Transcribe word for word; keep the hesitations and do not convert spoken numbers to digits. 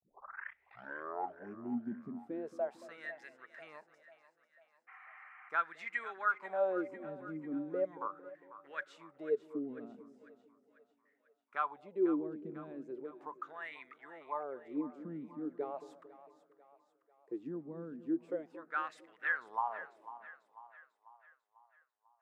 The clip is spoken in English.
We need to confess our sins and repent. God, would you do a work in us as we remember what you did for us? God, would you do a work in us as we proclaim your word, your truth, your gospel? Because your word, your truth, your gospel, they're life.